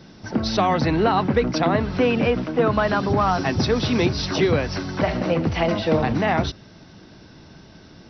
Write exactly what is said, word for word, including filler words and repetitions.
Sarah's in love, big time. Dean is still my number one. Until she meets Stuart. Definitely potential. And now...